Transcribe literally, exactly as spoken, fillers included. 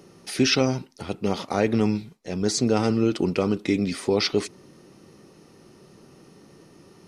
Fischer hat nach eigenem Ermessen gehandelt und damit gegen die Vorschriften